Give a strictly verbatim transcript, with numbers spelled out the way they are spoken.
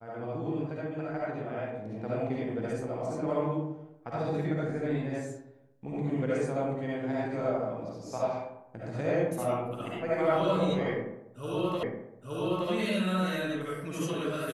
هيبقى مجهود محتاج منك حد يبقى معاك. انت ممكن يبقى لسه اصل انت برضه هتاخد الفيدباك ازاي من الناس، ممكن يبقى لسه ممكن يعمل حاجه كده صح، انت فاهم؟ صح. محتاج يبقى هو عندك هو هو طبيعي ان انا يعني بحكم شغلي